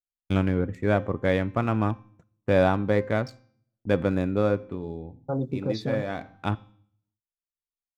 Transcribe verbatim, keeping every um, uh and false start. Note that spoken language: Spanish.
en la universidad, porque allá en Panamá te dan becas dependiendo de tu índice, Calificación. a- ah,